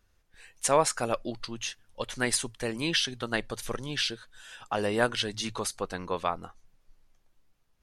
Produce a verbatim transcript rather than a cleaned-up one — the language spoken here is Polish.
Cała skala uczuć, od najsubtelniejszych do najpotworniejszych, ale jakże dziko spotęgowana.